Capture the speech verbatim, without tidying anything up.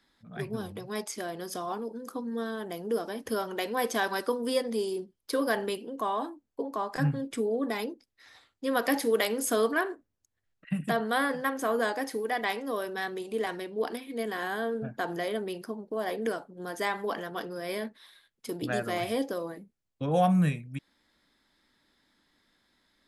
nó Đúng ảnh rồi, hưởng. đánh ngoài trời nó gió nó cũng không ờ, đánh được ấy. Thường đánh ngoài trời ngoài công viên thì chỗ gần mình cũng có cũng có Ừ. các chú đánh. Nhưng mà các chú đánh sớm lắm. Tầm ờ, năm sáu giờ các chú đã đánh rồi mà mình đi làm về muộn ấy nên là À, tầm đấy là mình không có đánh được, mà ra muộn là mọi người ờ, chuẩn bị đi về rồi. về hết rồi. Tối om thì